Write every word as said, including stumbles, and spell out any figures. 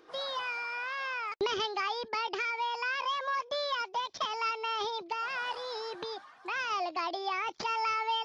महंगाई बढ़ावेला रे मोदिया, देखेला नहीं गरीबी, बैलगाड़िया चलावे